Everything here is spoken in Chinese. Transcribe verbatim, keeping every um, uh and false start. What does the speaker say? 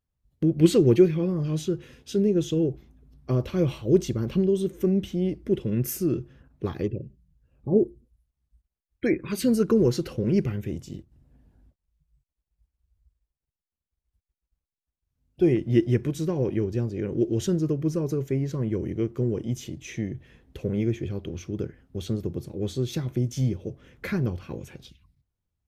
不不是我就挑上他，是是那个时候，啊、他有好几班，他们都是分批不同次来的，然后对他甚至跟我是同一班飞机，对，也也不知道有这样子一个人，我我甚至都不知道这个飞机上有一个跟我一起去同一个学校读书的人，我甚至都不知道，我是下飞机以后看到他我才知道。